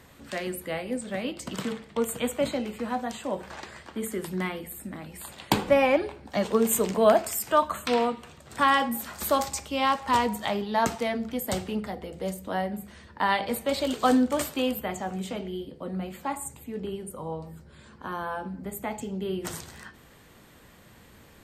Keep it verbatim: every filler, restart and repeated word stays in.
price, guys, right? If you also, especially if you have a shop, this is nice, nice. Then I also got stock for pads, soft care pads. I love them. These I think are the best ones, uh, especially on those days that I'm usually on my first few days of um, the starting days.